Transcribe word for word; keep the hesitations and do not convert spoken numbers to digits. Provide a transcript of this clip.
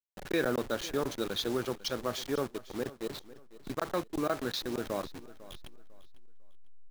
fer anotacions de les seues observacions de cometes i va calcular les seues òrbites.